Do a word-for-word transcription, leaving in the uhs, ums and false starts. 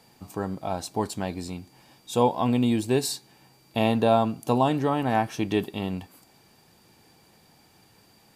from uh, Sports Magazine. So I'm going to use this, and um, the line drawing I actually did in